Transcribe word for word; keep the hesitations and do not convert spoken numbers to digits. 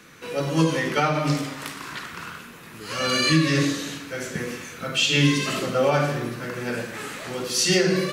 подводные камни в виде, так сказать, общения с преподавателями и так далее. Вот все